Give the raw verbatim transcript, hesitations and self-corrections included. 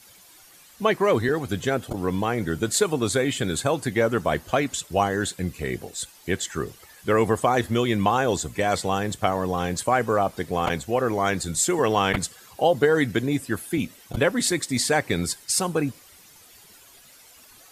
Mike Rowe here with a gentle reminder that civilization is held together by pipes, wires, and cables. It's true. There are over five million miles of gas lines, power lines, fiber optic lines, water lines, and sewer lines, all buried beneath your feet. And every sixty seconds, somebody